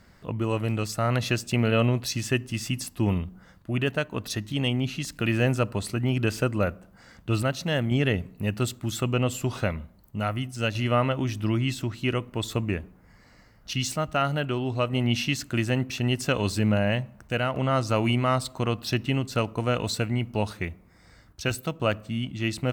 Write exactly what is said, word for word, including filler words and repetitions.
Obilovin dosáhne šest milionů tři sta tisíc tun. Půjde tak o třetí nejnižší sklizeň za posledních deset let. Do značné míry je to způsobeno suchem. Navíc zažíváme už druhý suchý rok po sobě. Čísla táhne dolů hlavně nižší sklizeň pšenice ozimé, která u nás zaujímá skoro třetinu celkové osevní plochy. Přesto platí, že jsme